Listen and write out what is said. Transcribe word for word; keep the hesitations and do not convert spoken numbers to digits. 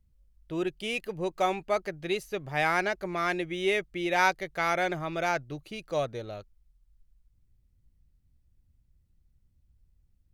तुर्कीक भूकम्पक दृश्य भयानक मानवीय पीड़ाक कारण हमरा दुखी कऽ देलक।